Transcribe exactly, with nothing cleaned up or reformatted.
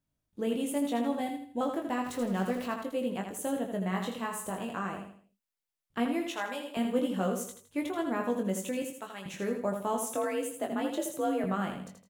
Ladies and gentlemen, welcome back to another captivating episode of the Magicast dot A I. I'm your charming and witty host, here to unravel the mysteries behind true or false stories that might just blow your mind.